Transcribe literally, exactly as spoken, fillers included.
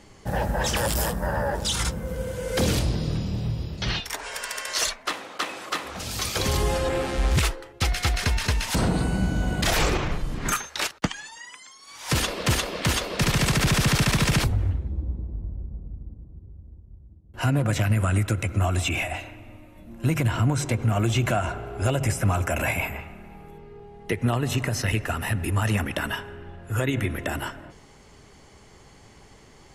हमें बचाने वाली तो टेक्नोलॉजी है, लेकिन हम उस टेक्नोलॉजी का गलत इस्तेमाल कर रहे हैं। टेक्नोलॉजी का सही काम है बीमारियां मिटाना, गरीबी मिटाना।